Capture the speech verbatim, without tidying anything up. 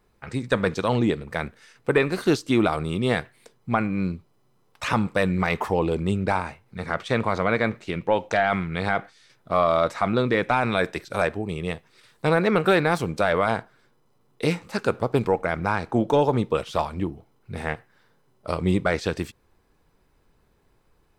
ที่จำเป็นจะต้องเรียนเหมือนกันประเด็นก็คือสกิลเหล่านี้เนี่ยมันทำเป็น micro learning ได้นะครับเช่นความสามารถในการเขียนโปรแกรมนะครับเอ่อทำเรื่อง data analytics อะไรพวกนี้เนี่ยดังนั้นเนี่ยมันก็เลยน่าสนใจว่าเอ๊ะถ้าเกิดว่าเป็นโปรแกรมได้ Google ก็มีเปิดสอนอยู่นะฮะเอ่อมีใบ certificate